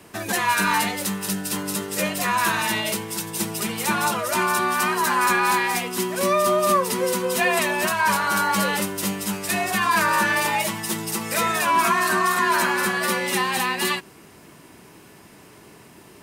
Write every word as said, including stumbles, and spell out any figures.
Tonight, tonight, we alright. Tonight, tonight, tonight.